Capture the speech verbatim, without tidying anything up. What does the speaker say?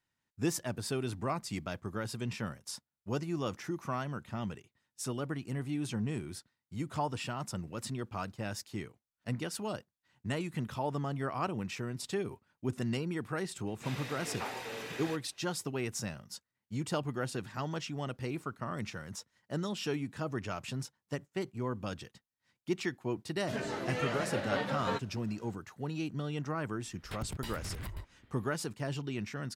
This episode is brought to you by Progressive Insurance. Whether you love true crime or comedy, celebrity interviews or news, you call the shots on what's in your podcast queue. And guess what? Now you can call them on your auto insurance too with the Name Your Price tool from Progressive. It works just the way it sounds. You tell Progressive how much you want to pay for car insurance, and they'll show you coverage options that fit your budget. Get your quote today at Progressive dot com to join the over twenty-eight million drivers who trust Progressive. Progressive Casualty Insurance